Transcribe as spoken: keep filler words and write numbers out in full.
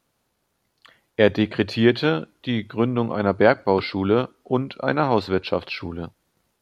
Er dekretierte die Gründung einer Bergbauschule und einer Hauswirtschaftsschule.